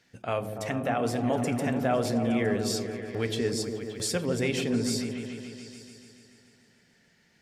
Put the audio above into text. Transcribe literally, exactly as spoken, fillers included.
of ten thousand, multi ten thousand years, which is civilizations